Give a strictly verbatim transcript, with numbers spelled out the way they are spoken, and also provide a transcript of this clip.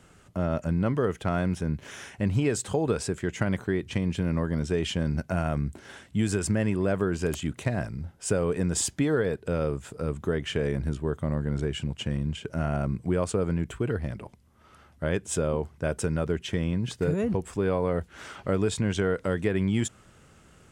uh, a number of times, and and he has told us if you're trying to create change in an organization, um, use as many levers as you can. So in the spirit of, of Greg Shea and his work on organizational change, um, we also have a new Twitter handle. Right, so that's another change that Good. hopefully all our, our listeners are, are getting used to.